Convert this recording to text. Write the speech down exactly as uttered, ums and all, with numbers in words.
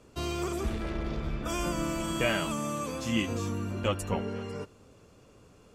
down g h dot com